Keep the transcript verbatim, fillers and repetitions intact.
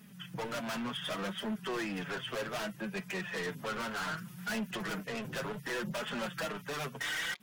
ponga manos al asunto y resuelva antes de que se vuelvan a, a interrumpir el paso en las carreteras.